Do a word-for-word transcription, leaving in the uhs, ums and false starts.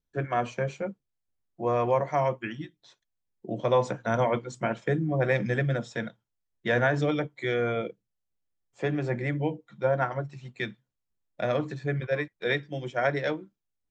فيلم على الشاشة و- واروح اقعد بعيد، وخلاص احنا هنقعد نسمع الفيلم ونلم نفسنا. يعني عايز اقول لك آه، فيلم ذا جرين بوك ده انا عملت فيه كده. انا قلت الفيلم ده ريت- ريتمه مش عالي قوي،